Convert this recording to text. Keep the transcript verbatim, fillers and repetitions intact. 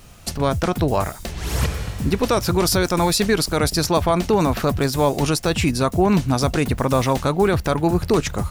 тротуара. Депутат Горсовета Новосибирска Ростислав Антонов призвал ужесточить закон о запрете продажи алкоголя в торговых точках.